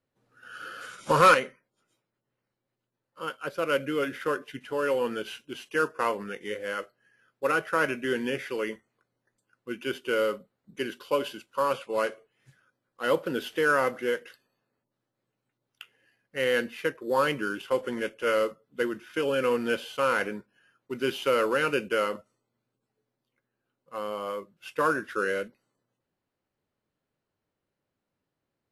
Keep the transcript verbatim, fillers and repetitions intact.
Well, hi. I, I thought I'd do a short tutorial on this, this stair problem that you have. What I tried to do initially was just uh, get as close as possible. I, I opened the stair object and checked winders, hoping that uh, they would fill in on this side. And with this uh, rounded uh, uh, starter tread,